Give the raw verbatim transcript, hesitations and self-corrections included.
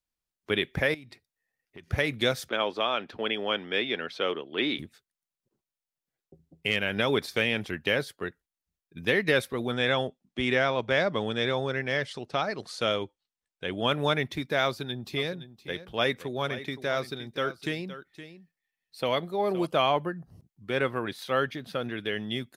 but it paid it paid Gus Malzahn twenty-one million dollars or so to leave. And I know its fans are desperate. They're desperate when they don't beat Alabama, when they don't win a national title. So they won one in two thousand ten. They played for one in two thousand thirteen. So I'm going with Auburn. Bit of a resurgence under their new